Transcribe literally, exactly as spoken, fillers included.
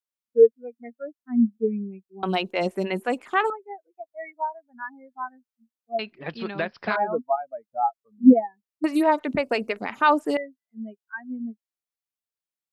So it's like my first time doing like one like this, and it's like kind of like a like a Harry Potter, but not Harry Potter. Like that's you know, that's kind of the vibe I got from it. Yeah, because you have to pick like different houses, and like I'm in like